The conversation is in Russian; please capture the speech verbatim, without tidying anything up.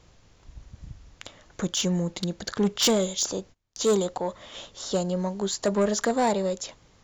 почему ты не подключаешься телеку я не могу с тобой разговаривать